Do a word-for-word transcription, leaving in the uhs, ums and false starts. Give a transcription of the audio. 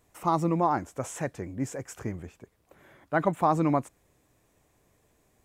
Phase Nummer eins, das Setting, die ist extrem wichtig. Dann kommt Phase Nummer zwei.